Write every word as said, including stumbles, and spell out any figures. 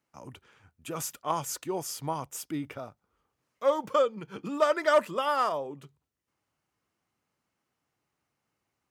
Just ask your smart speaker. Open! Learning out loud!